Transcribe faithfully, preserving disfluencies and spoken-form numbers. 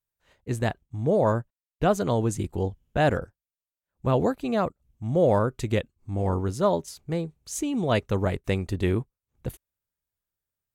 is that more doesn't always equal better. While working out more to get more results may seem like the right thing to do, the